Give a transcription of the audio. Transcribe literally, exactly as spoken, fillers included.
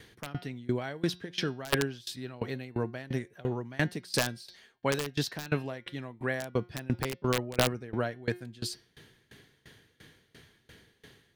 prompting you. I always picture writers, you know, in a romantic a romantic sense, where they just kind of like, you know, grab a pen and paper or whatever they write with and just